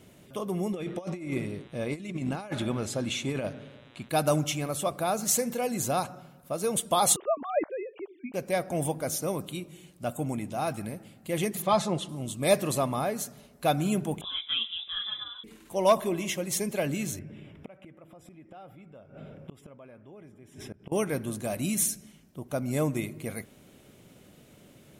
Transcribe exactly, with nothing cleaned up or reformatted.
Todo mundo aí pode é, eliminar, digamos, essa lixeira que cada um tinha na sua casa e centralizar, fazer uns passos a mais aí, que até a convocação aqui da comunidade, né? Que a gente faça uns, uns metros a mais, caminhe um pouquinho, coloque o lixo ali, centralize. Para quê? Para facilitar a vida dos trabalhadores desse setor, né? Dos garis, do caminhão de, que